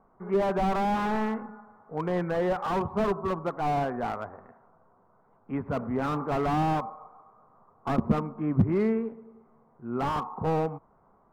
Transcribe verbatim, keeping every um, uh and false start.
किया जा रहा है, उन्हें नए अवसर उपलब्ध कराए जा रहे हैं। इस अभियान का लाभ असम की भी लाखों